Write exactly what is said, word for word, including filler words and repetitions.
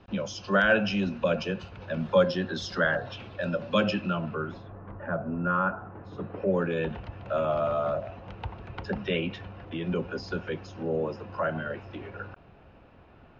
you know, strategy is budget and budget is strategy. And the budget numbers have not supported, uh, to date, the Indo-Pacific's role as the primary theater.